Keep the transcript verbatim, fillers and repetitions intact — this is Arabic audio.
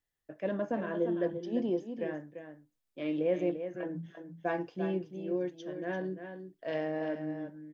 بتكلم مثلا على اللكجيريوس براند، يعني اللي هي زي مثلا فان كليف، ديور، شانيل،